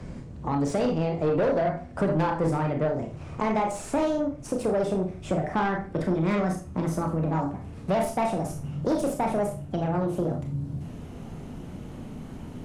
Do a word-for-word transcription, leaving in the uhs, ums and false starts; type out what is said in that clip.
On the same hand, a builder could not design a building. And that same situation should occur between an analyst and a software developer. They're specialists. Each is specialist in their own field.